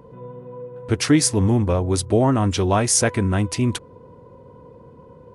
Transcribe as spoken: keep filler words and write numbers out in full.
Patrice Lumumba was born on July second nineteen twenty.